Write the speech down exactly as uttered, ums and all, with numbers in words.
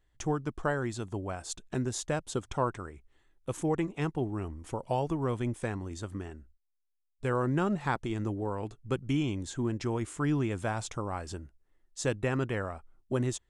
toward the prairies of the west and the steppes of Tartary, affording ample room for all the roving families of men. "There are none happy in the world but beings who enjoy freely a vast horizon," said Damodara when his